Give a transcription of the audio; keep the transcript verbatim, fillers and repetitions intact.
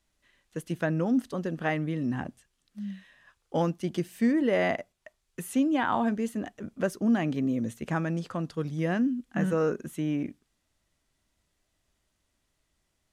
das die Vernunft und den freien Willen hat. Mhm. Und die Gefühle sind ja auch ein bisschen was Unangenehmes. Die kann man nicht kontrollieren. Also mhm. sie